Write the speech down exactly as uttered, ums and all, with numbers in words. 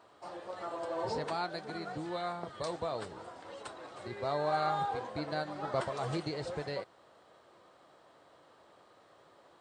S M A Negeri dua Bau-Bau di bawah pimpinan Bapak Lahidi S P D